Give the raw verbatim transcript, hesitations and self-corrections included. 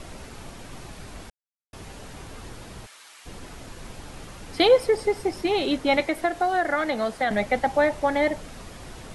Sí, sí, sí, sí, sí, y tiene que ser todo de running, o sea, no es que te puedes poner